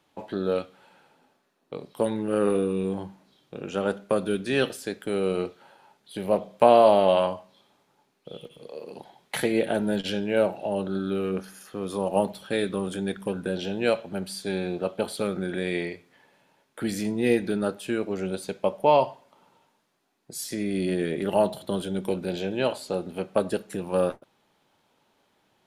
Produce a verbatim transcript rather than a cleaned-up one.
exemple, comme euh, j'arrête pas de dire, c'est que tu vas pas créer un ingénieur en le faisant rentrer dans une école d'ingénieur, même si la personne elle est cuisinier de nature ou je ne sais pas quoi. Si il rentre dans une école d'ingénieur, ça ne veut pas dire qu'il va